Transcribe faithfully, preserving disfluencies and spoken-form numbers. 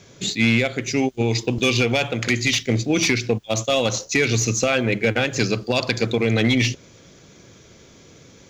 И я хочу, чтобы даже в этом критическом случае, чтобы осталось те же социальные гарантии, зарплаты, которые на нынешнем